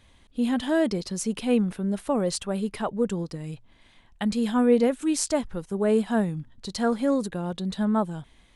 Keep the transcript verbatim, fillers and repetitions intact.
He had heard it as he came from the forest where he cut wood all day, and he hurried every step of the way home to tell Hildegard and her mother.